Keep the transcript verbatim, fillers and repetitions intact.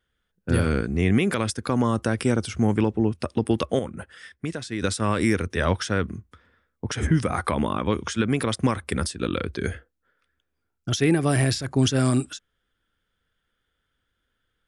Öö, niin minkälaista kamaa tämä kierrätysmuovi lopulta, lopulta on? Mitä siitä saa irti ja onko se, onko se hyvää kamaa? Onko sille, minkälaiset markkinat sille löytyy? No siinä vaiheessa, kun se on